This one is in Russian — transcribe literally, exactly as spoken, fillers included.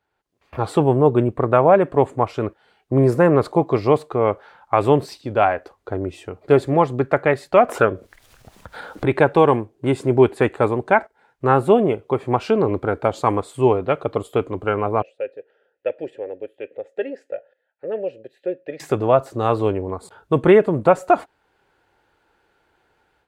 особо много не продавали профмашин. Мы не знаем, насколько жестко Озон съедает комиссию. То есть может быть такая ситуация, при котором, если не будет всяких Озон-карт, на Озоне кофемашина, например, та же самая Зоя, да, которая стоит, например, на нашем сайте, допустим, она будет стоить у нас триста, она может быть стоить триста двадцать на Озоне у нас. Но при этом доставка